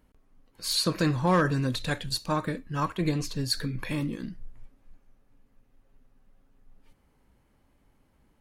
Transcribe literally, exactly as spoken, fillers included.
Something hard in the detective's pocket knocked against his companion.